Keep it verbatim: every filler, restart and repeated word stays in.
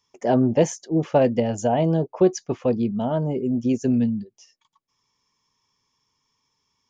liegt am Westufer der Seine kurz bevor die Marne in diese mündet.